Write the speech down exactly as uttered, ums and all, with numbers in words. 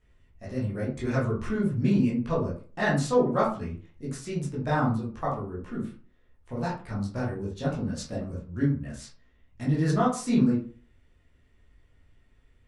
At any rate, to have reproved me in public, and so roughly, exceeds the bounds of proper reproof, for that comes better with gentleness than with rudeness, and it is not seemly